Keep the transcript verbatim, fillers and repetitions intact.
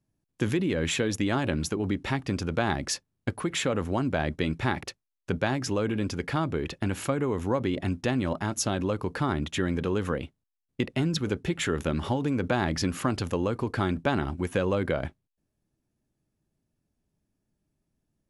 The video shows the items that will be packed into the bags, a quick shot of one bag being packed, the bags loaded into the car boot, and a photo of Robbie and Daniel outside Local Kind during the delivery. It ends with a picture of them holding the bags in front of the Local Kind banner with their logo.